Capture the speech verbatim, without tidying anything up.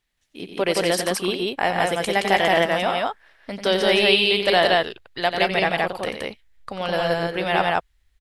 y por eso la escogí, además de que la carrera era nueva. Entonces ahí literal, la primera me la corté, como la, la primera.